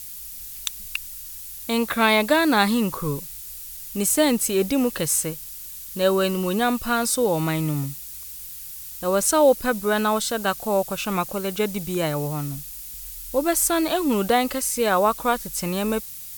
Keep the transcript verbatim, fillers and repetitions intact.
Nkran Ghana ahenkuro ni senti edimu kese na ewe animonyam pa nso wo man no mu. Ewe sa wo pebra na wo hyeda ko kwhwe makoledwa dibia ewo ho no. Wo besan ehunu dan kese a wakora tetenema